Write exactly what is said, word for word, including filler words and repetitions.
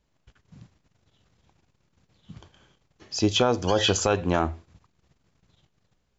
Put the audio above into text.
сейчас два часа дня